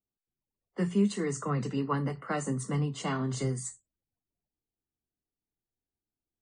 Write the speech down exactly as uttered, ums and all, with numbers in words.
The future is going to be one that presents many challenges.